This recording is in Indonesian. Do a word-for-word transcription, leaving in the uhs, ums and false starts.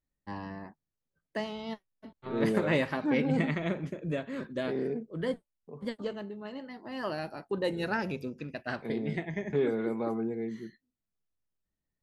Nah, tet Iya. layar H P-nya udah udah Iya. udah jangan, jangan dimainin M L lah. Aku udah nyerah gitu mungkin kata Iya. H P-nya. Iya, namanya kayak gitu.